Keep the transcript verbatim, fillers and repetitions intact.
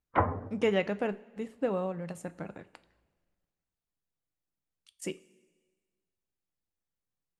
Que ya que perdiste, te voy a volver a hacer perder. Sí.